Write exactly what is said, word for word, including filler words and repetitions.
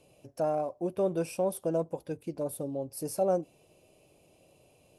Tu as autant de chances que n'importe qui dans ce monde. C'est ça, l'in-